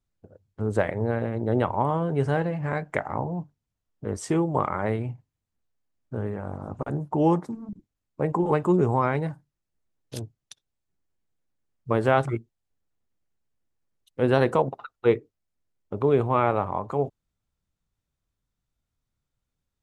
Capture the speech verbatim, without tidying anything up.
Dạng ờ, nhỏ nhỏ như thế đấy, há cảo, rồi xíu mại, rồi ờ, bánh cuốn, bánh cuốn bánh cuốn người Hoa ấy nhá. Ừ. ngoài ra thì ngoài ra thì có một đặc biệt ở của người Hoa là họ có một